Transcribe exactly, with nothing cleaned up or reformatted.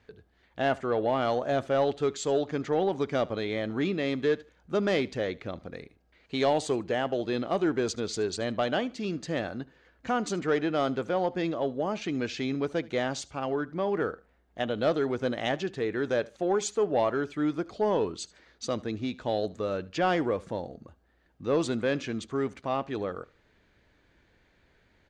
After a while, F L took sole control of the company and renamed it the Maytag Company. He also dabbled in other businesses and by nineteen ten concentrated on developing a washing machine with a gas-powered motor and another with an agitator that forced the water through the clothes, something he called the gyrofoam. Those inventions proved popular.